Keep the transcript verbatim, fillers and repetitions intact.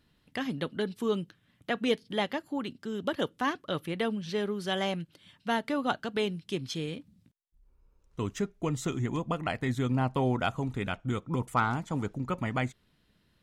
các hành động đơn phương, đặc biệt là các khu định cư bất hợp pháp ở phía đông Jerusalem và kêu gọi các bên kiềm chế. Tổ chức quân sự Hiệp ước Bắc Đại Tây Dương NATO đã không thể đạt được đột phá trong việc cung cấp máy bay.